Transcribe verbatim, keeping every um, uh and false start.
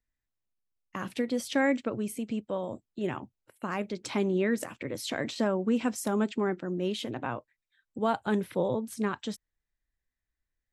after discharge, but we see people, you know, five to ten years after discharge. So we have so much more information about what unfolds, not just